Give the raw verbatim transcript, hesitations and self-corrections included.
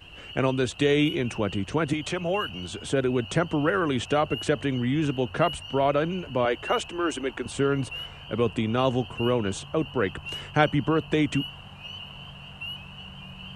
And on this day in twenty twenty, Tim Hortons said it would temporarily stop accepting reusable cups brought in by customers amid concerns about the novel coronavirus outbreak. Happy birthday to